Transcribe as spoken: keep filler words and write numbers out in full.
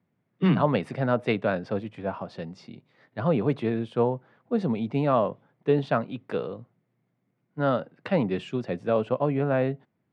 嗯，然后每次看到这一段的时候就觉得好神奇，然后也会觉得说为什么一定要登上一格？那看你的书才知道说哦，原来